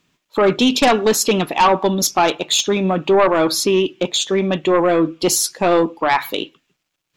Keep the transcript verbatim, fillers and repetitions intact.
For a detailed listing of albums by Extremoduro, see Extremoduro discography.